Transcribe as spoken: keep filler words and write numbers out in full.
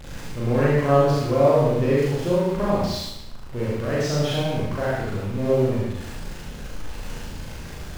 The morning promised well, and the day fulfilled the promise. We had bright sunshine and practically no wind.